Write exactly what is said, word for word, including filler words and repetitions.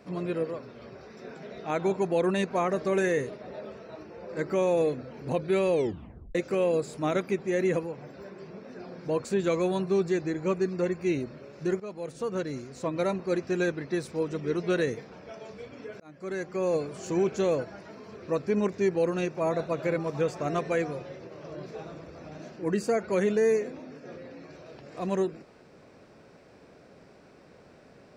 मंदिर आग को बरुणेई पहाड़ तले एक भव्य एक स्मारकी तैयारी हब। बक्सी जगबंधु जे दीर्घ दिन धरिकी दीर्घ वर्ष धरी संग्राम करथिले ब्रिटिश फौज विरुद्ध रे तांकर एक सुउच्च प्रतिमूर्ति बरुणेई पहाड़ पाखे मध्य स्थान पाइब। ओडिशा कहिले आमर